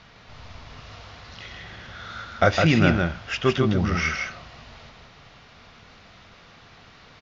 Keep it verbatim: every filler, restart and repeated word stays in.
Афина, что ты можешь?